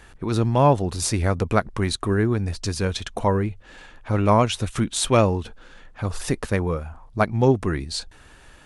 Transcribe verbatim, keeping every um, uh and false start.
It was a marvel to see how the blackberries grew in this deserted quarry, how large the fruits swelled, how thick they were, like mulberries.